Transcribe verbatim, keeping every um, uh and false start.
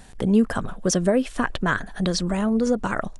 The newcomer was a very fat man and as round as a barrel.